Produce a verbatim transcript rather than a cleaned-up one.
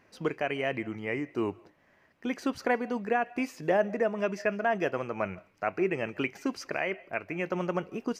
berkarya di dunia YouTube. Klik subscribe itu gratis dan tidak menghabiskan tenaga teman-teman. Tapi dengan klik subscribe, artinya teman-teman ikut